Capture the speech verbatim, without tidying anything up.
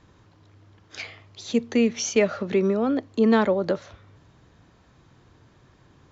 хиты всех времен и народов